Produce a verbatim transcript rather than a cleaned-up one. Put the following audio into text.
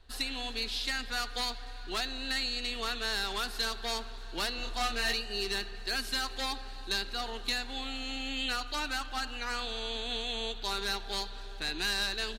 أقسم بالشفق والليل وما وسق والقمر إذا اتسق لتركبن طبقا عن طبق فما له